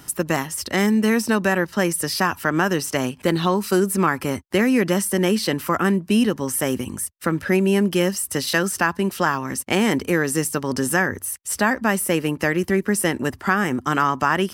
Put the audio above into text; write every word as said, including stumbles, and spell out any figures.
It's the best, and there's no better place to shop for Mother's Day than Whole Foods Market. They're your destination for unbeatable savings, from premium gifts to show-stopping flowers and irresistible desserts. Start by saving thirty-three percent with Prime on all body